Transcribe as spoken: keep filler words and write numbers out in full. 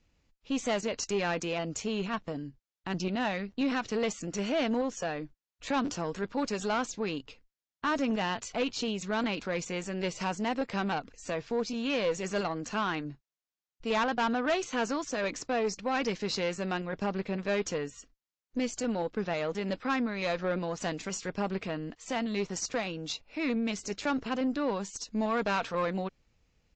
He says it didn't happen. And you know, you have to listen to him also, Trump told reporters last week, adding that he's run eight races and this has never come up, so forty years is a long time. The Alabama race has also exposed wider fissures among Republican voters. Mister Moore prevailed in the primary over a more centrist Republican, Sen. Luther Strange, whom Mister Trump had endorsed. More about Roy Moore.